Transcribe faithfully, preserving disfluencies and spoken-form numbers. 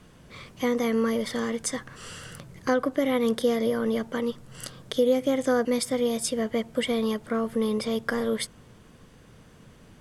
kääntäen Maijosaaressa. Alkuperäinen kieli on japani. Kirja kertoo mestarietsivä Peppusen ja Brownin seikkailusta.